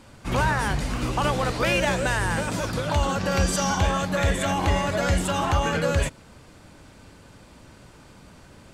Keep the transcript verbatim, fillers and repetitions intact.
Plan. I don't want to be that man. Orders are orders are orders are orders.